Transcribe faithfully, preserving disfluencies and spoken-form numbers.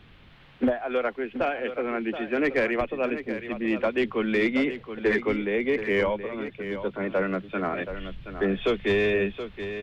Beh, allora questa è stata una decisione che è arrivata dalle sensibilità dei colleghi e delle colleghe che operano nel Servizio Sanitario Nazionale. Penso che